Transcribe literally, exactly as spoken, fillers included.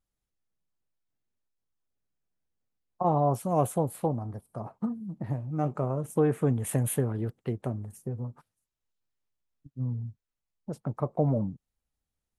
ああ、そう、あそう、そうなんですか。ええなんか、そういうふうに先生は言っていたんですけど、うん。確かに過去問。